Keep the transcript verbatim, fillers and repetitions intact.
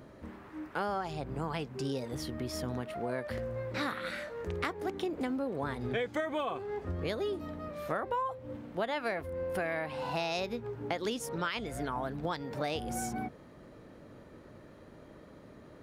Oh, I had no idea this would be so much work. Ah, applicant number one. Hey, Furball! Really? Furball? Whatever, fur head. At least mine isn't all in one place.